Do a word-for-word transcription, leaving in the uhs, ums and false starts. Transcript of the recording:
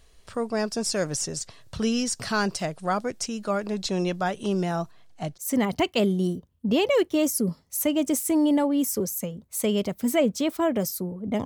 programs and services, please contact Robert T. Gardner Junior by email at Suna ta ƙyalli. Da ya ɗauke su sai ya ji sun yi nauyi sosai, sai ya tafi zai jefar da su don